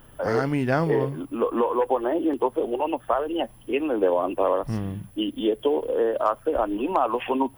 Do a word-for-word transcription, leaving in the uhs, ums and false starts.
Ah, mira, eh, lo, lo, lo pones y entonces uno no sabe ni a quién le levanta, ¿verdad? Mm. Y, y esto eh, hace, anima a los conductores